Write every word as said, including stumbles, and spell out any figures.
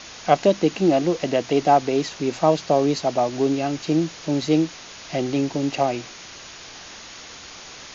After taking a look at the database, we found stories about Owyang Chi, Tung Hsing, and Lee Khoon Choy.